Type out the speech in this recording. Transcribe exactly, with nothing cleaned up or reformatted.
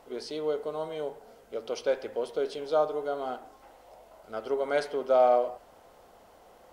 sivu ekonomiju, jer to šteti postojećim zadrugama. Na drugom mestu da